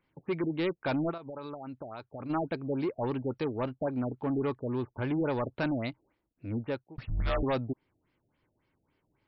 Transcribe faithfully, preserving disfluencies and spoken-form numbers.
ವಲಸಿಗರಿಗೆ ಕನ್ನಡ ಬರಲ್ಲ ಅಂತ ಕರ್ನಾಟಕದಲ್ಲಿ ಅವ್ರ ಜೊತೆ ಒರ್ಟಾಗಿ ನಡ್ಕೊಂಡಿರೋ ಕೆಲವು ಸ್ಥಳೀಯರ ವರ್ತನೆ ನಿಜಕ್ಕೂ ಹೀನಾಯವಾದ್ದು.